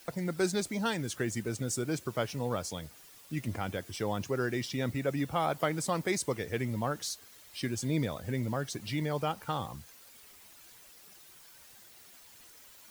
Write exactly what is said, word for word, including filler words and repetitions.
talking the business behind this crazy business that is professional wrestling. You can contact the show on Twitter at H T M P W Pod, find us on Facebook at Hitting the Marks, shoot us an email at hitting the marks at gmail dot com.